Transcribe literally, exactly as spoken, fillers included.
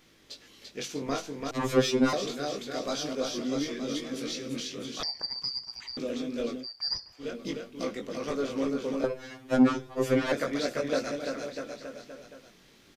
És formar, formar professionals capaços d'assumir les professions de la gent de la... I el que per nosaltres és molt important, també fer una capacitat d'adaptar.